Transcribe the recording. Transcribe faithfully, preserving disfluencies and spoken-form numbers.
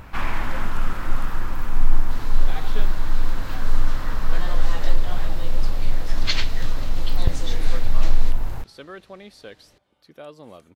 December twenty-sixth, two thousand eleven.